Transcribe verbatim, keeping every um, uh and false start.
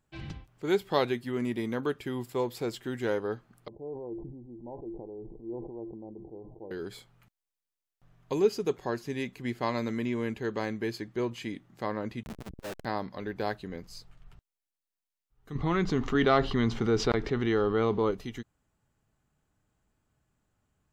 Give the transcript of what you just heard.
For this project, you will need a number two Phillips head screwdriver, a pair of T C C multi-cutters, and we also recommend a pair of pliers. A list of the parts needed can be found on the Mini Wind Turbine Basic Build Sheet found on T T C dot com under Documents. Components and free documents for this activity are available at Teacher